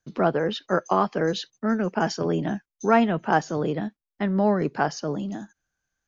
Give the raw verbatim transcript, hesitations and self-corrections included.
brothers are authors Erno Pasolini, Rino Pasolini and Maury Pasolini.